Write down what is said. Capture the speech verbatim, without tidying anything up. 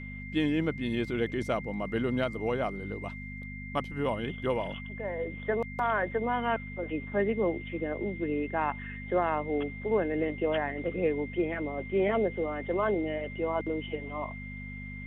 ပြင်ရေးမပြင်ရေးဆိုတဲ့ကိစ္စပေါ်မှာဘယ်လိုများသဘောရတယ်လို့ပါမဖြစ်ဖြစ်အောင်ပြောပါဦးဟုတ်ကဲ့ကျွန်မကျွန်မကဒီဖွဲ့စည်းပုံအခြေခံဥပဒေကကျွန်မဟိုပုံမှန်လည်းလည်းပြောရတယ်တကယ်ကိုပြင်ရမှာပြင်ရမှာဆိုတာကျွန်မအနေနဲ့ပြောရလို့ရှိရင်တော့